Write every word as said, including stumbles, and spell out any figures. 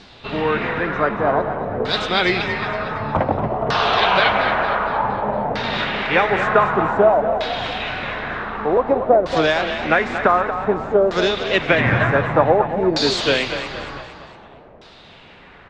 board, things like that. That's not easy. He almost stumped himself. Well, look at credit for that. Nice start, conservative advance. That's the whole key to this thing.